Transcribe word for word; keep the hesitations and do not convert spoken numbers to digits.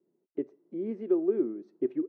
It's easy to lose if you